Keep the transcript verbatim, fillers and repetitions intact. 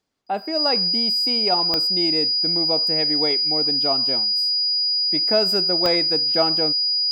I feel like D C almost needed the move up to heavyweight more than Jon Jones because of the way that Jon Jones